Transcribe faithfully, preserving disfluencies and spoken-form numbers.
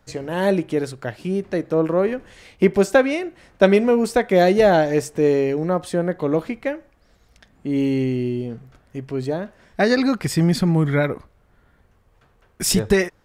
y quiere su cajita y todo el rollo. Y pues está bien. También me gusta que haya este una opción ecológica. Y, y pues ya. Hay algo que sí me hizo muy raro. Si ¿Qué? te